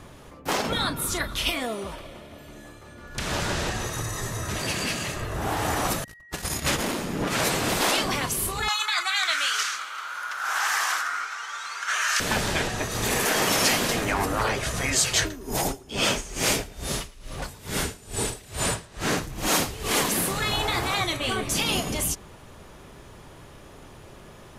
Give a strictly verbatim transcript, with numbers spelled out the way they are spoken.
Monster kill! You have slain an enemy! Taking your life is too easy. You have slain an enemy! Your team destroyed.